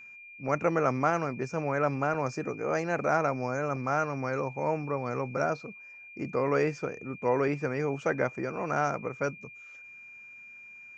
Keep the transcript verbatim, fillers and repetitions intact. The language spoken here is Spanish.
muéstrame las manos, empieza a mover las manos así, lo que vaina rara, mover las manos, mover los hombros, mover los brazos, y todo lo hizo, todo lo hice, me dijo, usa gafas, y yo no, nada, perfecto.